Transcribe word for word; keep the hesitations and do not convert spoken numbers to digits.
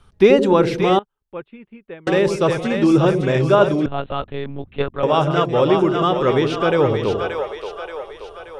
તે જ વર્ષમાં પછીથી તેમણે સસ્તી દુલ્હન મહેંગા દુલ્હા સાથે મુખ્ય પ્રવાહના બોલિવૂડમાં પ્રવેશ કર્યો હતો.